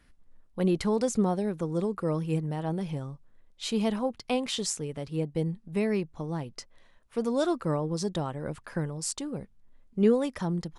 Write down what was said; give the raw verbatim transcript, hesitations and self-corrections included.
When he told his mother of the little girl he had met on the hill, she had hoped anxiously that he had been very polite, for the little girl was a daughter of Colonel Stuart, newly come to